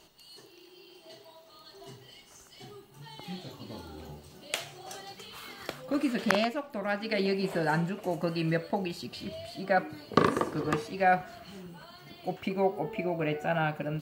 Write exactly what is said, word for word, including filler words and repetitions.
거기서 계속 도라지가 여기서 안 죽고 거기 몇 포기씩 씨, 씨가 그거 씨가 꽃피고 꽃피고 그랬잖아. 그런